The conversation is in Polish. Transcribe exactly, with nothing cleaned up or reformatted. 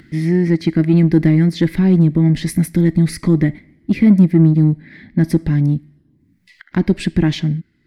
z zaciekawieniem dodając, że fajnie, bo mam szesnastoletnią Skodę i chętnie wymienił na co pani. A to przepraszam.